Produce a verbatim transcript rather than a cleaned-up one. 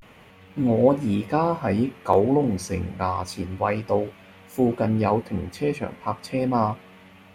我依家喺九龍城衙前圍道，附近有停車場泊車嗎